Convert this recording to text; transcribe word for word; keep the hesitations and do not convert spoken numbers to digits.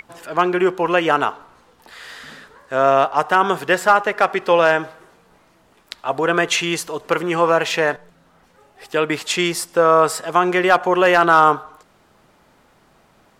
v Evangeliu podle Jana. A tam v desáté kapitole, a budeme číst od prvního verše, chtěl bych číst z Evangelia podle Jana